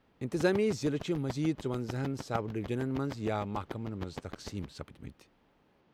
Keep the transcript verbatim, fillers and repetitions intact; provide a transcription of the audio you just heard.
انتظامی ضلعہٕ چھِ مزید ژُۄنزَہَن سب ڈویژنن منٛز یا محکمن منٛز تقسیٖم سپدٕمٕتۍ۔